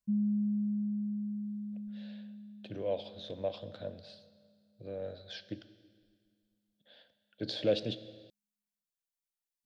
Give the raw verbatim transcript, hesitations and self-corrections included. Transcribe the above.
die du auch so machen kannst. Also, es spielt jetzt vielleicht nicht